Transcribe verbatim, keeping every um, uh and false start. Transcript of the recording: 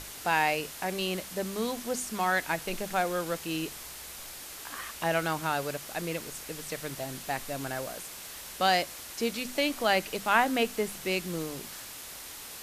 by, I mean, the move was smart. I think if I were a rookie, I don't know how I would have, I mean, it was it was different then, back then when I was. But did you think, like, if I make this big move,